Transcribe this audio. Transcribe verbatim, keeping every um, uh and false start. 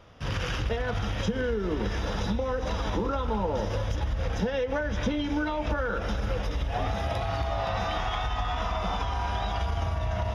F two, Mark Rummel. Hey, where's Team Roper?